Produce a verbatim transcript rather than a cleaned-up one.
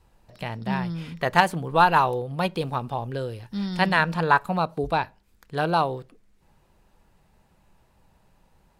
การได้แต่ถ้าสมมุติว่าเราไม่เตรียมความพร้อมเลยอ่ะถ้าน้ำทะลักเข้ามาปุ๊บอ่ะแล้วเรา